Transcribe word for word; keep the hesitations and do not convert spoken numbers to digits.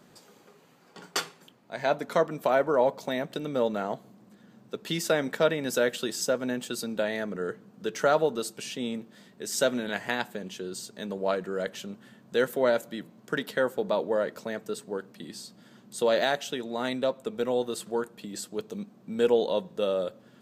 I have the carbon fiber all clamped in the mill now. The piece I am cutting is actually seven inches in diameter. The travel of this machine is seven and a half inches in the Y direction. Therefore, I have to be pretty careful about where I clamp this workpiece. So I actually lined up the middle of this workpiece with the middle of the